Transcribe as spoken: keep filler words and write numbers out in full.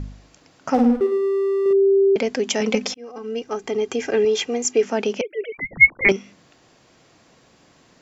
Come to join the queue or make alternative arrangements before they get to the